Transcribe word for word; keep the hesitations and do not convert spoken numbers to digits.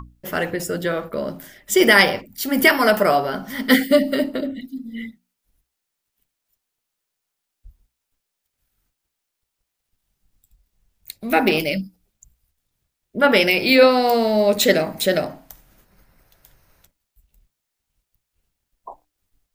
fare questo gioco. Sì, dai, ci mettiamo alla prova. Va bene, va bene, io ce l'ho, ce l'ho.